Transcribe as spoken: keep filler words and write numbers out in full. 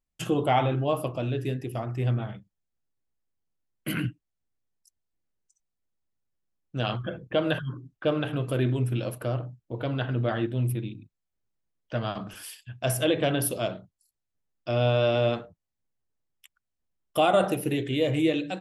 أشكرك على الموافقة التي أنت فعلتها معي. نعم، كم نحن كم نحن قريبون في الأفكار وكم نحن بعيدون في ال... تمام. أسألك أنا سؤال. آه... قارة إفريقيا هي الأكثر